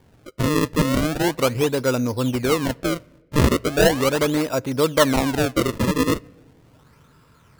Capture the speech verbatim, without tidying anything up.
Mangrove ಪ್ರಭೇದಗಳನ್ನು ಹೊಂದಿದೆ ಮತ್ತು ಭಾರತದ ಎರಡನೇ ಅತಿ ದೊಡ್ಡ ಮ್ಯಾಂಗ್ರೋವ್ ಪರಿಸರ.